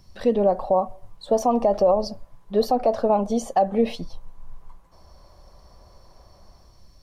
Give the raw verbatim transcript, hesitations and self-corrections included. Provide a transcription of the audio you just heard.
près de la Croix, soixante-quatorze, deux cent quatre-vingt-dix à Bluffy